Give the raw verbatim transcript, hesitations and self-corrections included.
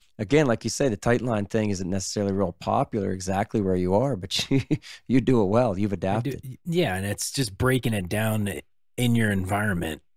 again, like you say, the tight line thing isn't necessarily real popular exactly where you are, but you, you do it well. You've adapted. Yeah, and it's just breaking it down in your environment.